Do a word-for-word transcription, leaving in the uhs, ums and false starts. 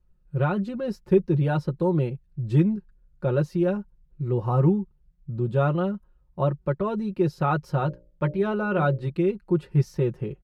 राज्य में स्थित रियासतों में जींद, कलसिया, लोहारू, दुजाना और पटौदी के साथ साथ पटियाला राज्य के कुछ हिस्से थे।